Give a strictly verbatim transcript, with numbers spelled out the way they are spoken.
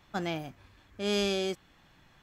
ね、えー